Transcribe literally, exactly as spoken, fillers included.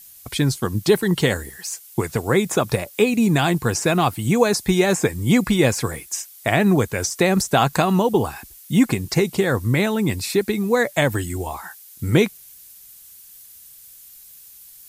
Options from different carriers, with rates up to eighty-nine percent off U S P S and U P S rates. And with the Stamps dot com mobile app, you can take care of mailing and shipping wherever you are. Make